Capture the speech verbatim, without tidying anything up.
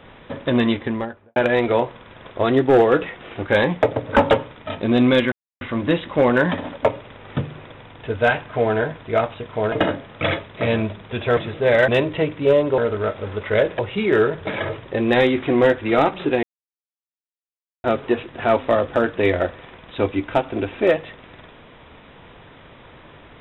and then you can mark that angle on your board, okay? And then measure from this corner to that corner, the opposite corner, and determine it's there. And then take the angle of the, of the tread here, and now you can mark the opposite angle, how, diff how far apart they are. So if you cut them to fit,